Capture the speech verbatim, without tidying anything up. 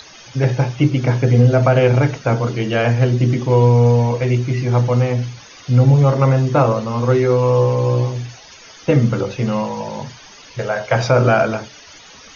de estas típicas que tienen la pared recta, porque ya es el típico edificio japonés no muy ornamentado, no rollo templo, sino que la casa, la, la